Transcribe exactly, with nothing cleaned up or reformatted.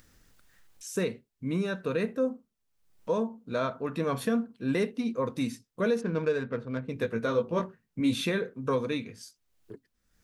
C. Mia Toretto. O la última opción, Leti Ortiz. ¿Cuál es el nombre del personaje interpretado por Michelle Rodríguez?